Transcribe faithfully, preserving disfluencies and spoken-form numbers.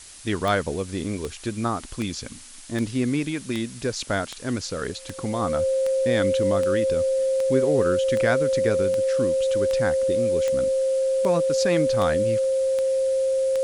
The arrival of the English did not please him, and he immediately dispatched emissaries to Cumana and to Margarita, with orders to gather together the troops to attack the Englishmen, while at the same time he